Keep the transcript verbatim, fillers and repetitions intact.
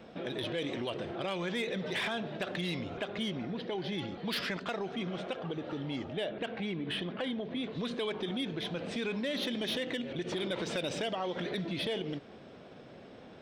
الإجباري الوطني راهو هذا امتحان تقييمي تقييمي مش توجيهي، مش باش نقرروا فيه مستقبل التلميذ، لا تقييمي باش نقيموا فيه مستوى التلميذ باش ما تصيرناش المشاكل اللي تصير لنا في السنة السابعة وقت الانتشال من